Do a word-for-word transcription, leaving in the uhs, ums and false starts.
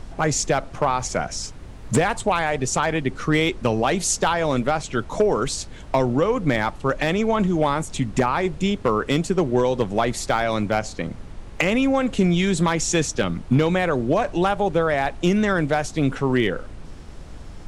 step-by-step process. That's why I decided to create the Lifestyle Investor course, a roadmap for anyone who wants to dive deeper into the world of lifestyle investing. Anyone can use my system, no matter what level they're at in their investing career.